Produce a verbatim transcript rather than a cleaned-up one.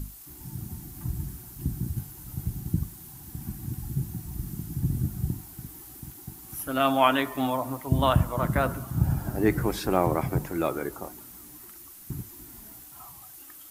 السلام عليكم ورحمة الله وبركاته. عليكم السلام ورحمة الله وبركاته.